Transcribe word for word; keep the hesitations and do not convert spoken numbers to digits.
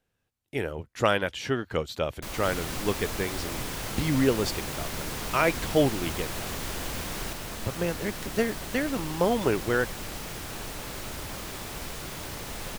you know, trying not to sugarcoat stuff and trying to look at things and be realistic about them. I totally get that. But man, there, there, there's a moment where